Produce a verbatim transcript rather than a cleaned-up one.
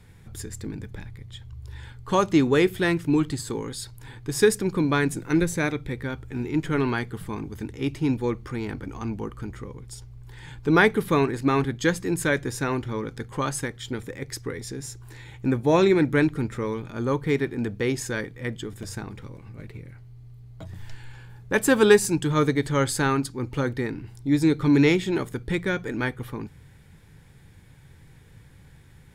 system in the package. Called the Wavelength Multisource, the system combines an under-saddle pickup and an internal microphone with an eighteen volt preamp and onboard controls. The microphone is mounted just inside the sound hole at the cross-section of the X-braces, and the volume and Brent control are located in the bass side edge of the sound hole, right here. Let's have a listen to how the guitar sounds when plugged in, using a combination of the pickup and microphone.